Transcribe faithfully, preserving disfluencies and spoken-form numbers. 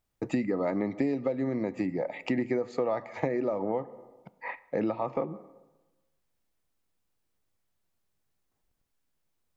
نتيجة بقى، ننتقل بقى اليوم النتيجة. احكي لي كده بسرعة كده ايه الأخبار؟ ايه اللي حصل؟